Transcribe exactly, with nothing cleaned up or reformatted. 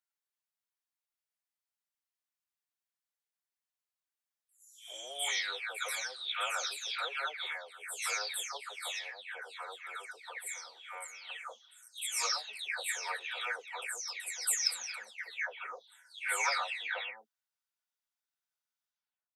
Uy, o sea, también me gustaba la lucha, ¿sabes? Ahora que me recuerdas eso, pues también este, recuerdo que era un deporte que me gustó a mí mucho. Y bueno, no sé si categorizarlo de deporte, porque siento que es un un espectáculo, pero bueno, sí, también